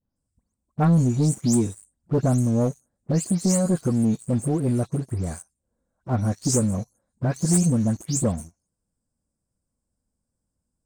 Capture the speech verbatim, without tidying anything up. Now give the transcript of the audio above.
आं मिजिं थियो गोदान न'आव जायखिजाया रोखोमनि एम्फौ एनलाफोर गैया। आंहा सिगाङाव गाज्रि मोन्दांथि दं।